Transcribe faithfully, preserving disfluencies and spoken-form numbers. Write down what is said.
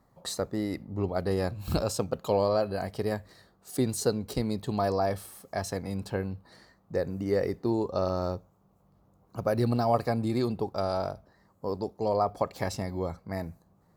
tapi belum ada yang sempat kelola, dan akhirnya Vincent came into my life as an intern, dan dia itu uh, apa dia menawarkan diri untuk uh, untuk kelola podcastnya gue, man.